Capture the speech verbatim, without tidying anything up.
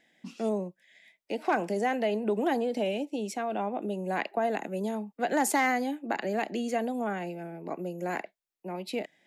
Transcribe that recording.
Ừ, cái khoảng thời gian đấy đúng là như thế. Thì sau đó bọn mình lại quay lại với nhau. Vẫn là xa nhá, bạn ấy lại đi ra nước ngoài và bọn mình lại nói chuyện.